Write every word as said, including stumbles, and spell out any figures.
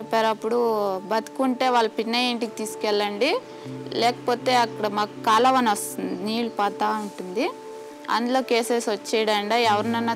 చెప్పారు అప్పుడు బతుకుంటే వాళ్ళ పిన్నయ్య ఇంటికి తీసుకెళ్ళండి, లేకపోతే అక్కడ మాకు కాలవన వస్తుంది, నీళ్ళు పాతా ఉంటుంది, అందులో కేసెస్ వచ్చేయండి, ఎవరినన్నా